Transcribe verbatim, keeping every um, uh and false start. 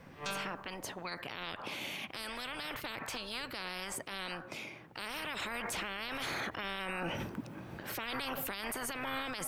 happened to work out. And little known fact to you guys, um, I had a hard time um, finding friends as a mom, as